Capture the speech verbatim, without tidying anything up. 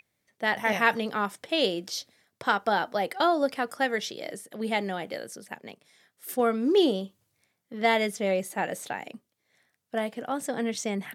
that are yeah. happening off page pop up. Like, oh, look how clever she is. We had no idea this was happening. For me, that is very satisfying. But I could also understand